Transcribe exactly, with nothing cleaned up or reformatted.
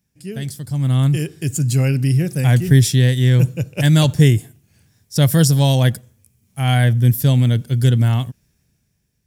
you. Thanks for coming on. It, it's a joy to be here. Thank I you. I appreciate you. M L P. So first of all, like I've been filming a, a good amount.